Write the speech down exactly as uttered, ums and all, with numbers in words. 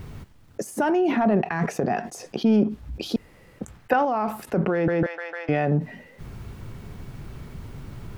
Sonny had an accident. He he fell off the bridge and